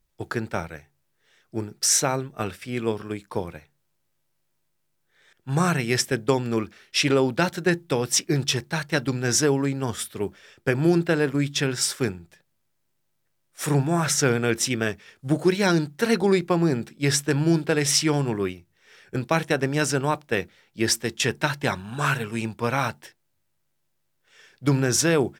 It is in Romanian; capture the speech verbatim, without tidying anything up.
O cântare, un psalm al fiilor lui Core. Mare este Domnul și lăudat de toți în cetatea Dumnezeului nostru, pe muntele lui cel sfânt. Frumoasă înălțime, bucuria întregului pământ este muntele Sionului. În partea de miază noapte este cetatea marelui împărat. Dumnezeu